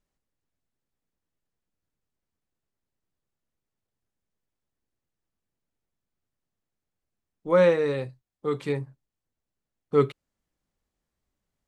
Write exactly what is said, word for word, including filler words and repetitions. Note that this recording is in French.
Ouais, ok, ok.